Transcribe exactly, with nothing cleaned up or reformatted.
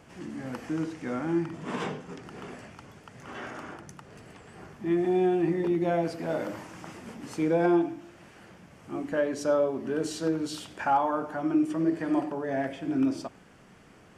We got this guy. And here you guys go. You see that? Okay, so this is power coming from the chemical reaction in the